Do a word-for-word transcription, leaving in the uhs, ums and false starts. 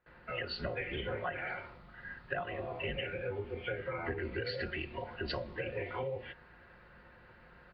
It's no people like Valley of Opinion to do this to people, its own people.